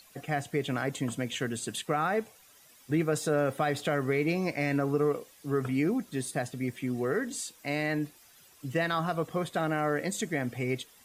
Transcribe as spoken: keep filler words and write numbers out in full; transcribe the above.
podcast page on iTunes, make sure to subscribe. Leave us a five-star rating and a little review. Just has to be a few words. And then I'll have a post on our Instagram page